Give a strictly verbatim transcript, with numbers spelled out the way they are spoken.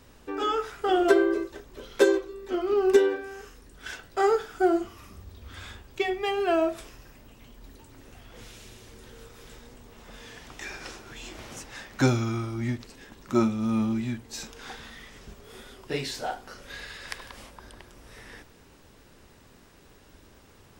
Uh-huh. Uh-huh. Uh-huh. Give me love. Go Utes, go Utes. They suck.